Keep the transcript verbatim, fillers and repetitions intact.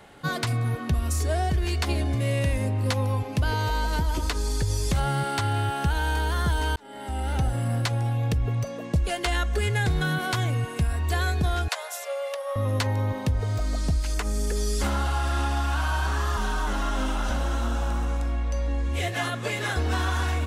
Celui qui me combat. Ah, yende apwina ngai atango ngaso. Ah, yende apwina ngai